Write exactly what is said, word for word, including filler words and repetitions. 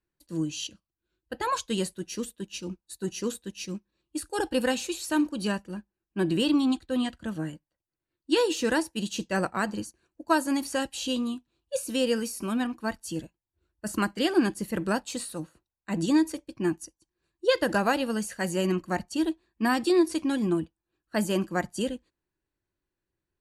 существующих. Потому что я стучу-стучу, стучу-стучу, и скоро превращусь в самку дятла, но дверь мне никто не открывает. Я еще раз перечитала адрес, указанный в сообщении, и сверилась с номером квартиры. Посмотрела на циферблат часов. одиннадцать пятнадцать. Я договаривалась с хозяином квартиры на одиннадцать ноль ноль. Хозяин квартиры